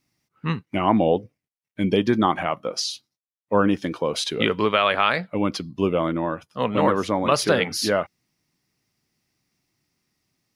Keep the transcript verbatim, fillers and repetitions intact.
Hmm. Now I'm old, and they did not have this or anything close to it. You at Blue Valley High? I went to Blue Valley North. Oh, North. There was only Mustangs. Two. Yeah.